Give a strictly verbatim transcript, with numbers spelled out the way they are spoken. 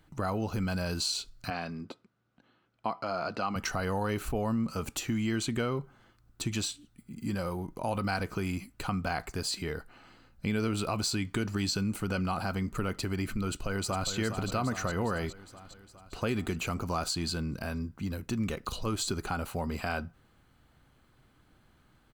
Raul Jimenez and uh, Adama Traore form of two years ago to just, you know, automatically come back this year. And, you know, there was obviously good reason for them not having productivity from those players last year, but Adama Traore played a good chunk of last season and, you know, didn't get close to the kind of form he had.